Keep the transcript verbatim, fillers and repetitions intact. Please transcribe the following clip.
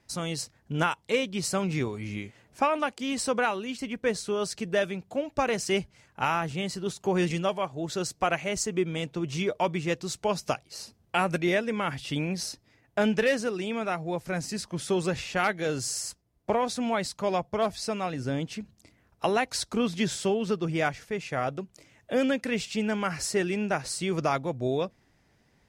Na edição de hoje. Falando aqui sobre a lista de pessoas que devem comparecer à agência dos Correios de Nova Russas para recebimento de objetos postais. Adriele Martins, Andresa Lima, da rua Francisco Souza Chagas, próximo à Escola Profissionalizante, Alex Cruz de Souza, do Riacho Fechado, Ana Cristina Marcelino da Silva, da Água Boa,